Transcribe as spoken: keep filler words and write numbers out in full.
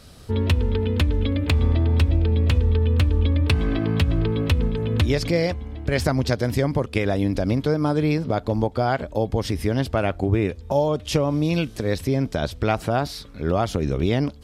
Y es que presta mucha atención porque el Ayuntamiento de Madrid va a convocar oposiciones para cubrir ocho mil trescientas plazas, lo has oído bien,